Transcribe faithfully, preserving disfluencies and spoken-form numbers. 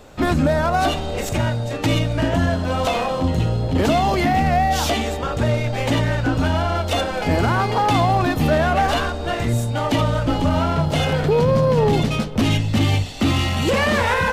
Mellow. It's got to be mellow. And oh yeah, she's my baby and I love her. And I'm the only fella. And I place no one above her. Ooh. Yeah.